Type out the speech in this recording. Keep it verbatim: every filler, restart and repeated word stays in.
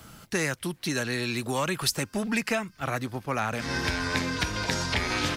E a tutti dalle Liguori, questa è Pubblica Radio Popolare.